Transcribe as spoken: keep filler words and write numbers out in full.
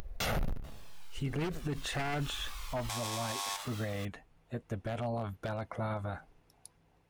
He led the charge of the Light Brigade at the Battle of Balaclava.